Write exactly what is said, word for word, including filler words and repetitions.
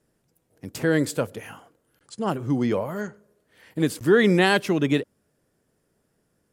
and tearing stuff down. It's not who we are. And it's very natural to get